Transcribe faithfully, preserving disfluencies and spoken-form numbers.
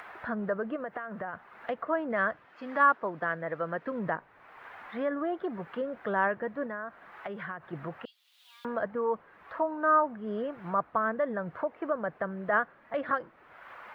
ꯐꯪꯗꯕꯒꯤ ꯃꯇꯥꯡꯗ ꯑꯩꯈꯣꯏꯅ ꯆꯤꯟꯗꯥ ꯄꯧꯗꯥꯅꯔꯕ ꯃꯇꯨꯡꯗ ꯔꯦꯜꯋꯦꯒꯤ ꯕꯨꯀꯤꯡ ꯀ꯭ꯂꯥꯔꯛ ꯑꯗꯨꯅ ꯑꯩꯍꯥꯛꯀꯤ ꯕꯨꯀꯤꯡ ꯑꯗꯨ ꯊꯣꯡꯅꯥꯎꯒꯤ ꯃꯄꯥꯟꯗ ꯂꯪꯊꯣꯛꯈꯤꯕ ꯃꯇꯝꯗ ꯑꯩꯍꯥꯛ